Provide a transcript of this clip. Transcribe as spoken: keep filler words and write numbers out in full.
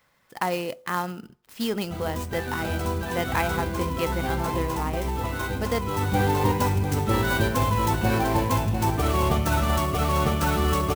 I am feeling blessed that I that I have been given another life, but that